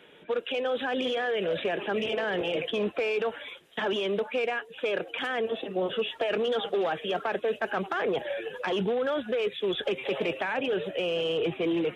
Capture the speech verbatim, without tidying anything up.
¿Por qué no salía a denunciar también a Daniel Quintero, sabiendo que era cercano según sus términos o hacía parte de esta campaña? Algunos de sus exsecretarios, eh, el